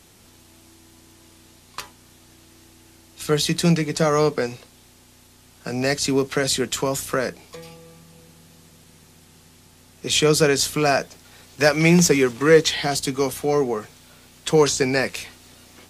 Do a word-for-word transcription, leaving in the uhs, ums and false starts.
First you tune the guitar open, and next you will press your twelfth fret. It shows that it's flat. That means that your bridge has to go forward towards the neck.